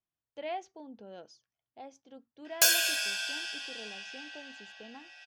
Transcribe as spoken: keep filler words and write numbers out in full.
tres punto dos. La estructura de la ejecución y su relación con el sistema